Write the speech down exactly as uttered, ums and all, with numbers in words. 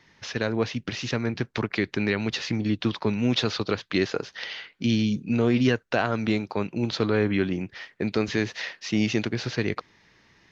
hacer algo así precisamente porque tendría mucha similitud con muchas otras piezas y no iría tan bien con un solo de violín. Entonces, sí, siento que eso sería